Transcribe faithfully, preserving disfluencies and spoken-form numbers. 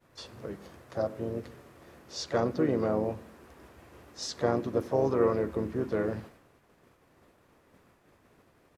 like copying, scan to email, scan to the folder on your computer,